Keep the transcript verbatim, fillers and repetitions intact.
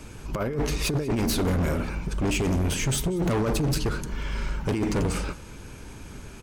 Поэт всегда имеет сюда мер. Исключений не существует, а у латинских риторов